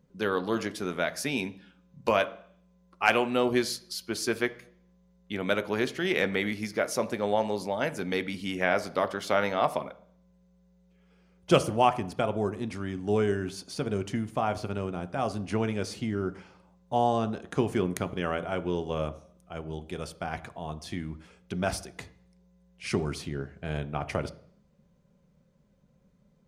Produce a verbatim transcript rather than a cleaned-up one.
they're allergic to the vaccine, but I don't know his specific, you know, medical history, and maybe he's got something along those lines, and maybe he has a doctor signing off on it. Justin Watkins, Battleborn Injury Lawyers, seven oh two, five seven oh, nine thousand, joining us here on Cofield and Company. All right, I will uh, I will get us back onto domestic shores here and not try to